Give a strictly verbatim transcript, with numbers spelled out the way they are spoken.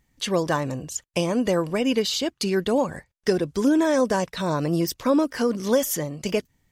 natural diamonds, and they're ready to ship to your door. Go to Blue Nile dot com and use promo code LISTEN to get